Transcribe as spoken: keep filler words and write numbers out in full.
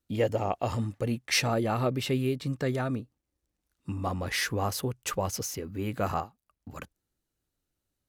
यदा अहं परीक्षायाः विषये चिन्तयामि, मम श्वासोच्छ्वासस्य वेगः वर्धते।